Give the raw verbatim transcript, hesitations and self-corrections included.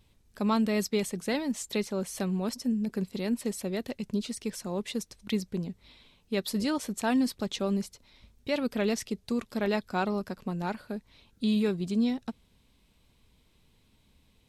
Команда эс би эс Examines встретилась с Сэм Мостин на конференции Совета этнических сообществ в Брисбене и обсудила социальную сплоченность, первый королевский тур короля Карла как монарха и ее видение